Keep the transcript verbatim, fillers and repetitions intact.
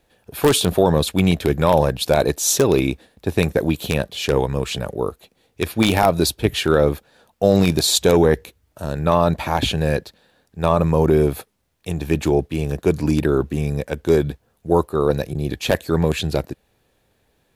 First and foremost, we need to acknowledge that it's silly to think that we can't show emotion at work. If we have this picture of only the stoic, uh, non-passionate, non-emotive individual being a good leader, being a good worker, and that you need to check your emotions at the